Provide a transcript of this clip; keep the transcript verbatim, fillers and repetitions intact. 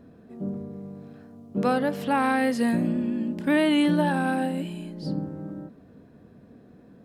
Butterflies and pretty lies.